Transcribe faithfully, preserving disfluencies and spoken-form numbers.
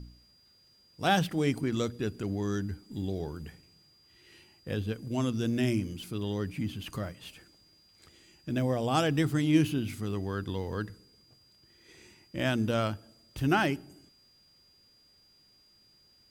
Last week we looked at the word Lord as one of the names for the Lord Jesus Christ. And there were a lot of different uses for the word Lord. And uh, tonight,